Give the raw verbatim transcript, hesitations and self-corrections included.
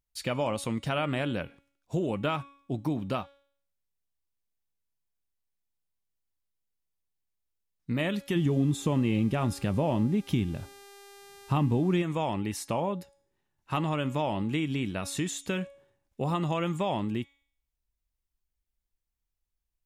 ska vara som karameller, hårda och goda. Melker Jonsson är en ganska vanlig kille. Han bor i en vanlig stad, han har en vanlig lilla syster och han har en vanlig